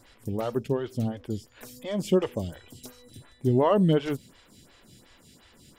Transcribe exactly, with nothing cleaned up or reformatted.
for laboratory scientists and certifiers. The alarm measures